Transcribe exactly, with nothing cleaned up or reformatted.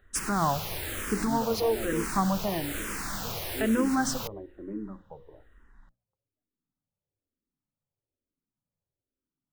Now, the door was opened from within, and no less a